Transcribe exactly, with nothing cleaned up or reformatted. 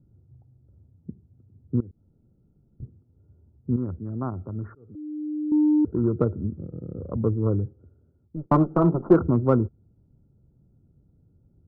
Нет, нет, не она, там еще ее так э, обозвали. Там, там всех назвали.